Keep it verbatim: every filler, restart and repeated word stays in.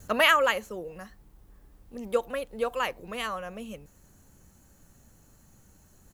แต่ไม่เอาไหล่สูงนะมันยกไม่ยกไหล่กูไม่เอานะไม่เห็น